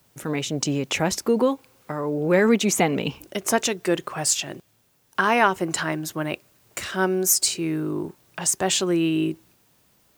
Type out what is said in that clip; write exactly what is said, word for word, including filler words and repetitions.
information. Do you trust Google? Or where would you send me? It's such a good question. I oftentimes, when it comes to especially